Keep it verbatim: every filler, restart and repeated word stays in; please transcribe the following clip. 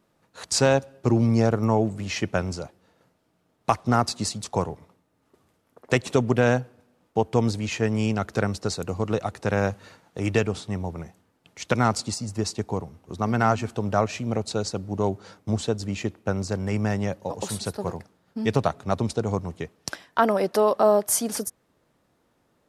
chce průměrnou výši penze. patnáct tisíc korun. Teď to bude po tom zvýšení, na kterém jste se dohodli a které jde do sněmovny. čtrnáct tisíc dvě stě korun. To znamená, že v tom dalším roce se budou muset zvýšit penze nejméně o osm set korun. Hm. Je to tak? Na tom jste dohodnuti? Ano, je to uh, cíl